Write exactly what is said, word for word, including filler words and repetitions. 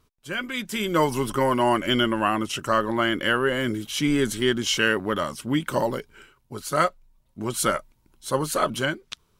Jen B T knows what's going on in and around the Chicagoland area, and she is here to share it with us. We call it, what's up? What's up? So what's up, Jen?